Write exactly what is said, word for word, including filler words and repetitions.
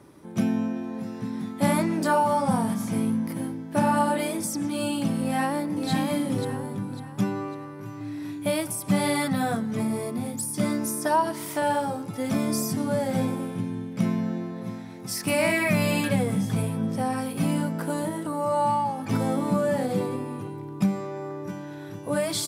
And all I think about is me and you. It's been a minute since I felt this way. Scary to think that you could walk away. Wish